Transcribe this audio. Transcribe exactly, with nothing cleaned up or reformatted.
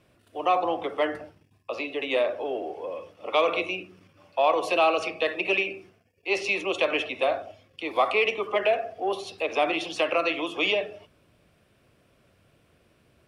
ਉਹਨਾਂ ਕੋਲੋਂ ਇਕਵਿਪਮੈਂਟ ਅਸੀਂ ਜਿਹੜੀ ਹੈ ਉਹ ਰਿਕਵਰ ਕੀਤੀ ਔਰ ਉਸ ਦੇ ਨਾਲ ਅਸੀਂ ਟੈਕਨੀਕਲੀ ਇਸ ਚੀਜ਼ ਨੂੰ ਐਸਟੈਬਲਿਸ਼ ਕੀਤਾ ਕਿ ਵਾਕਈ ਜਿਹੜੀ ਇਕਵਿਪਮੈਂਟ ਹੈ ਉਸ ਐਗਜ਼ਾਮੀਨੇਸ਼ਨ ਸੈਂਟਰਾਂ 'ਤੇ ਯੂਜ਼ ਹੋਈ ਹੈ।